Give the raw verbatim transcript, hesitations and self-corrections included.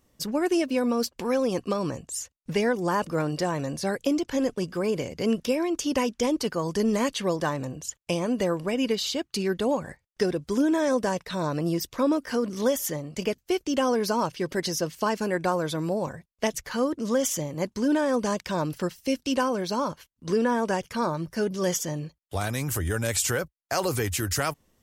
is worthy of your most brilliant moments. Their lab-grown diamonds are independently graded and guaranteed identical to natural diamonds, and they're ready to ship to your door. Go to Blue Nile dot com and use promo code LISTEN to get fifty dollars off your purchase of five hundred dollars or more. That's code LISTEN at Blue Nile dot com for fifty dollars off. Blue Nile dot com, code LISTEN. Planning for your next trip? Elevate your travel